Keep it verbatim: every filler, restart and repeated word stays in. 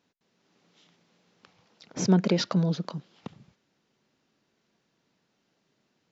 смотрешка музыка